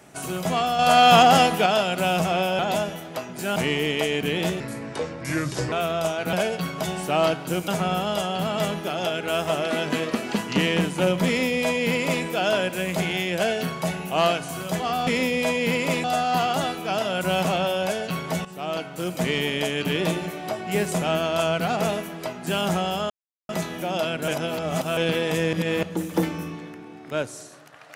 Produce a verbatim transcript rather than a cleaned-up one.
गा रहा मेरे ये सारा है साथ गा रहा है, ये ज़मीन गा रही है, आसमान गा रहा है साथ मेरे, ये सारा जहां गा रहा है। बस।